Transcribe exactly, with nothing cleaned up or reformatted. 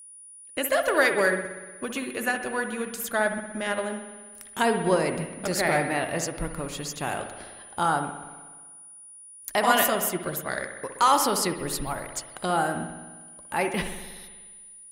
Is that the right word? Would you? Is that the word you would describe Madeline? I would describe okay. Madeline as a precocious child. Um, I wanna, also super smart. Also super smart. Um, I